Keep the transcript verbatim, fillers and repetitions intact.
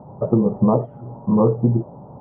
I feel this much, mostly